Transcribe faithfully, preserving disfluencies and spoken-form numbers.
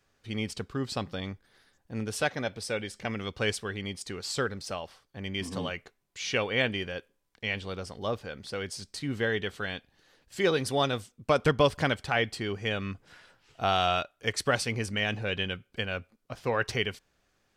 he needs to prove something. And in the second episode, he's coming to a place where he needs to assert himself, and he needs mm-hmm. to like show Andy that Angela doesn't love him. So it's two very different feelings. One of, but they're both kind of tied to him uh, expressing his manhood in a in a authoritative